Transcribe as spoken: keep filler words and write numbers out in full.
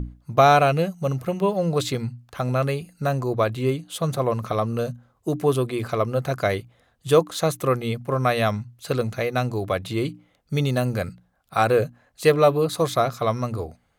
बारआनो मोनफ्रोमबो अंगसिम थांनानै नांगौ बादियै सनसालन खालामनो उपयोगी खालामनो थाखाय योग शास्त्रनि प्रानायाम सोलोंथाय नांगौ बादियै मिनिनांगोन आरो जेब्लाबो सरसा खालामनांगौ।